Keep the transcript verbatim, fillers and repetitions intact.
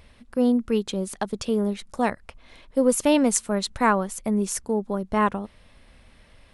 green breeches of a tailor's clerk, who was famous for his prowess in these schoolboy battles.